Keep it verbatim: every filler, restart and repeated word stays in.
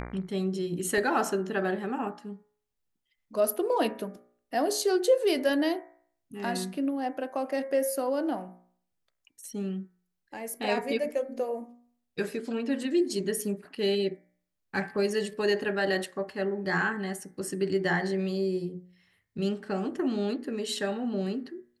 Entendi. E você gosta do trabalho remoto? Gosto muito. É um estilo de vida, né? Acho É, que não é para qualquer pessoa, não. sim. Mas É, para a eu vida que fico, eu tô. eu fico muito dividida, assim, porque a coisa de poder trabalhar de qualquer lugar, né? Essa possibilidade me, me encanta muito, me chama muito.